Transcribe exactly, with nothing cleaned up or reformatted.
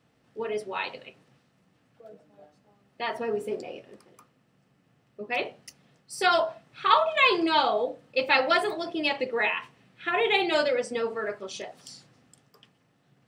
What is y doing? That's why we say negative infinity. Okay? So how did I know, if I wasn't looking at the graph, how did I know there was no vertical shift?